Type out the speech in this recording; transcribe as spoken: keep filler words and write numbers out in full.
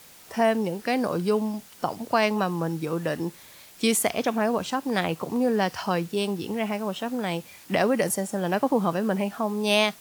thêm những cái nội dung tổng quan mà mình dự định chia sẻ trong hai cái workshop này, cũng như là thời gian diễn ra hai cái workshop này để quyết định xem xem là nó có phù hợp với mình hay không nha.